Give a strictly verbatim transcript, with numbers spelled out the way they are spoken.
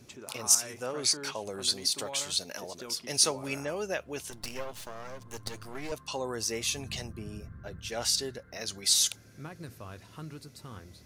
to the and see those colors and structures and elements. And so we know that with the D L five, the degree of polarization can be adjusted as we magnified hundreds of times.